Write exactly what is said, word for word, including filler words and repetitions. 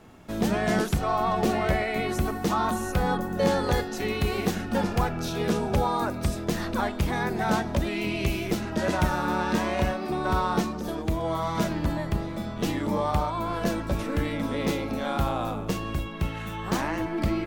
There's always the possibility that what you want I cannot be, that I am not the one you are dreaming of.